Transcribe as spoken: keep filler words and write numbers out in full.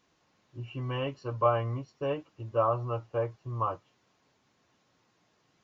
If he makes a buying mistake, it doesn't affect him much.